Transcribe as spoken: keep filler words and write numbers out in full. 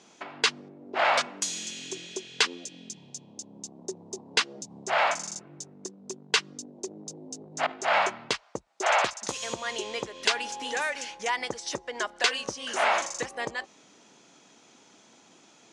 Money, nigga, dirty feet. Dirty. Y'all niggas tripping off thirty G's. That's not nothing.